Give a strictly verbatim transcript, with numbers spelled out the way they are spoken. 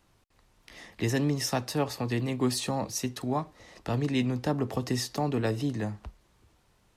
Les administrateurs sont des négociants sétois parmi les notables protestants de la ville.